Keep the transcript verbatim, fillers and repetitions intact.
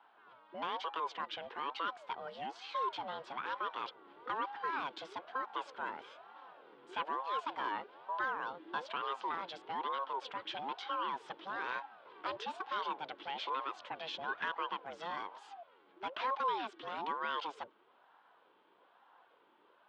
Major construction projects that will use huge amounts of aggregate are required to support this growth. Several years ago, Boral, Australia's largest building and construction materials supplier, anticipated the depletion of its traditional aggregate reserves. The company has planned a way to support